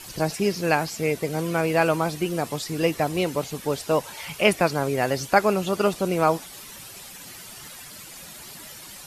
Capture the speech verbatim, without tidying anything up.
nuestras islas eh, tengan una vida lo más digna posible y también, por supuesto, estas Navidades. Está con nosotros Toni Bauza.